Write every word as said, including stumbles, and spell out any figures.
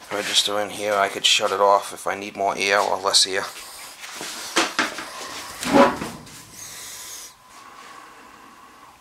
register in here. I could shut it off if I need more air or less air.